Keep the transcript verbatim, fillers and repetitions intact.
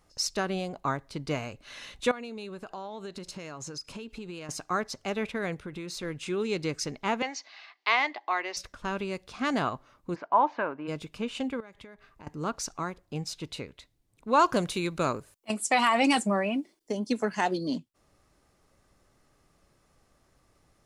studying art today. Joining me with all the details is K P B S arts editor and producer Julia Dixon Evans and artist Claudia Cano, who's also the education director at Lux Art Institute. Welcome to you both. Thanks for having us, Maureen. Thank you for having me.